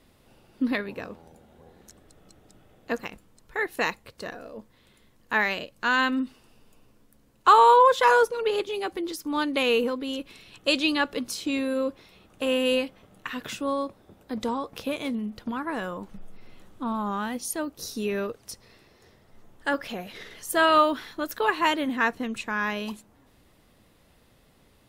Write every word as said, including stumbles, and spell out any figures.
There we go. Okay. Perfecto. Alright. Um. Oh, Shadow's gonna be aging up in just one day. He'll be aging up into a actual adult kitten tomorrow. Aw, so cute. Okay, so let's go ahead and have him try